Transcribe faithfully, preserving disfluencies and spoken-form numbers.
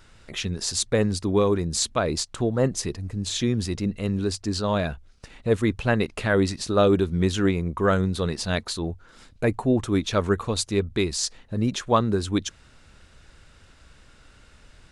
action that suspends the world in space, torments it and consumes it in endless desire. Every planet carries its load of misery and groans on its axle. They call to each other across the abyss, and each wonders which